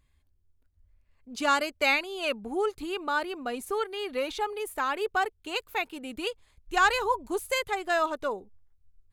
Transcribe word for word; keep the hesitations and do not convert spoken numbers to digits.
જ્યારે તેણીએ ભૂલથી મારી મૈસૂરની રેશમની સાડી પર કેક ફેંકી દીધી ત્યારે હું ગુસ્સે થઈ ગયો હતો.